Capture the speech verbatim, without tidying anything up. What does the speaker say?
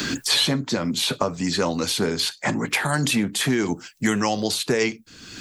symptoms of these illnesses and returns you to your normal state.